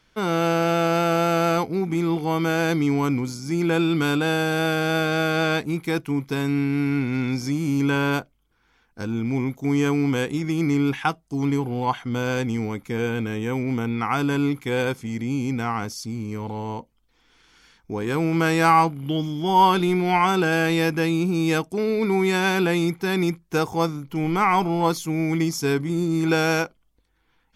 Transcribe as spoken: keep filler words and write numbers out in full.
بالغمام ونزل الملائكة تنزيلا الملك يومئذ الحق للرحمن وكان يوما على الكافرين عسيرا ويوم يعض الظالم على يديه يقول يا ليتني اتخذت مع الرسول سبيلا